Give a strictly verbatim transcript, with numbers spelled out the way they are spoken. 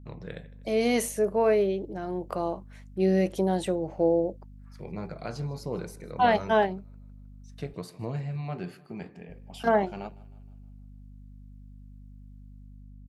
ので、えー、すごい、なんか、有益な情報。そう、なんか味もそうですけど、まはい、あなんかはい、結構その辺まで含めておはい。食かな